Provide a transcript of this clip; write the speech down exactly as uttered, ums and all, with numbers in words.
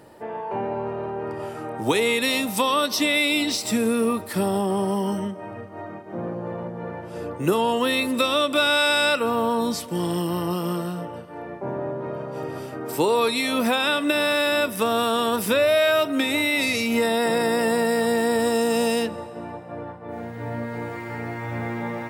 waiting for change to come, knowing the battle's won. For you have never failed me yet.